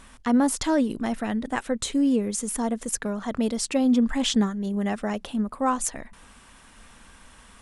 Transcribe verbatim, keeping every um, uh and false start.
I must tell you, my friend, that for two years the sight of this girl had made a strange impression on me whenever I came across her.